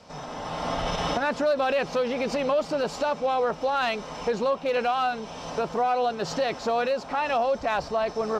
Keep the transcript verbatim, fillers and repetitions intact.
And that's really about it. So as you can see, most of the stuff while we're flying is located on the throttle and the stick. So it is kind of H O T A S-like when we're